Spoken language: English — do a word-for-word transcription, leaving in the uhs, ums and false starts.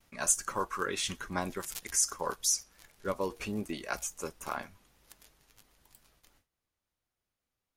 as the Corporation Commander of X-Corps, Rawalpindi at the time.